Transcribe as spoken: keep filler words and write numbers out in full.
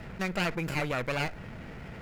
นั่นกลายเป็นข่าวใหญ่ไปแล้ว